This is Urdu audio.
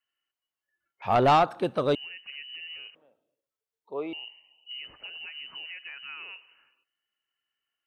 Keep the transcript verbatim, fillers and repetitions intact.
حالات کے تغیر کوئی